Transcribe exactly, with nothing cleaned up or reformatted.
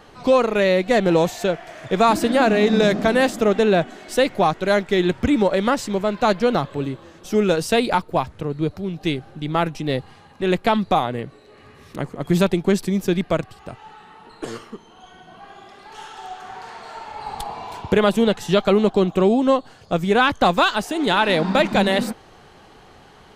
corre Gemelos e va a segnare il canestro del sei a quattro e anche il primo e massimo vantaggio a Napoli sul sei a quattro, due punti di margine nelle campane acquistate in questo inizio di partita. Prima Sunak si gioca l'uno contro uno, la virata va a segnare un bel canestro.